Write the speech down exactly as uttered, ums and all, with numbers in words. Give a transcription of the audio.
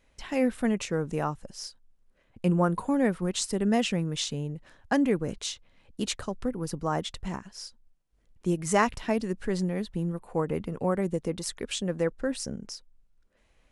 entire furniture of the office, in one corner of which stood a measuring machine, under which each culprit was obliged to pass, the exact height of the prisoners being recorded in order that their description of their persons